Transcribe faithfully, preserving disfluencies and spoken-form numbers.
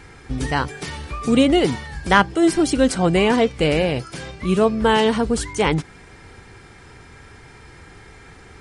입니다. 우리는 나쁜 소식을 전해야 할 때 이런 말 하고 싶지 않